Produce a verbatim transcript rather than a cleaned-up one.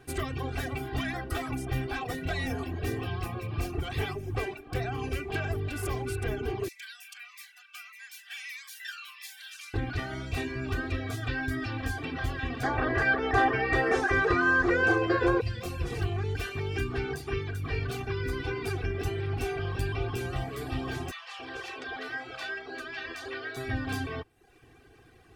Struggle hell, where comes Alabama? The hound broke down and death is all standing downtown.